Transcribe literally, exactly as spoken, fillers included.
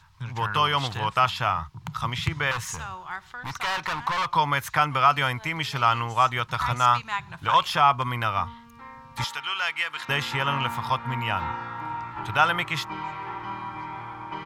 באותו יום ובאותה שעה, חמישי בעשר. נתקהל כאן כל הקומץ, כאן ברדיו האינטימי שלנו, רדיו תחנה, לעוד שעה במנהרה. תשתדלו להגיע בכדי שיהיה לנו לפחות מניין. תודה למיקי ש...